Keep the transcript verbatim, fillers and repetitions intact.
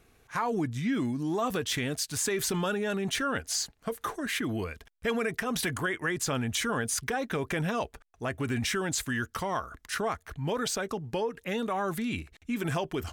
How would you love a chance to save some money on insurance? Of course you would. And when it comes to great rates on insurance, Geico can help. Like with insurance for your car, truck, motorcycle, boat, and R V. Even help with